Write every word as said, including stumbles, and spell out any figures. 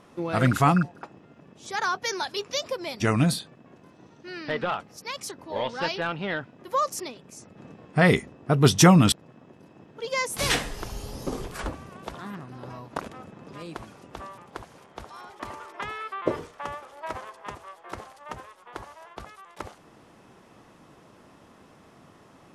What? Having fun? Shut up and let me think a minute. Jonas? Hmm. Hey, Doc. Snakes are cool, We're all right? set down here. The vault snakes. Hey, that was Jonas. What do you guys think? I don't know. Maybe.